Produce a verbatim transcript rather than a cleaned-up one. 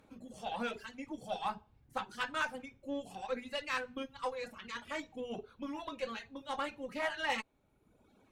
กูขอเถอะครั้งนี้กูขอสำคัญมากครั้งนี้กูขอไปพรีเซนต์งานมึงเอาเอกสารงานให้กูมึงรู้ว่ามึงเก่งอะไรมึงเอามาให้กูแค่นั้นแหละ